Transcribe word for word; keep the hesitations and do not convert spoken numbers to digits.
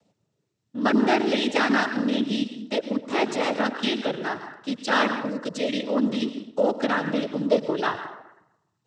मंदिर ले जाना हमेगी ते उत्थे जाएगा की करना कि चार फूक जेड़ी होंदी ओह करांदे हुंदे कोला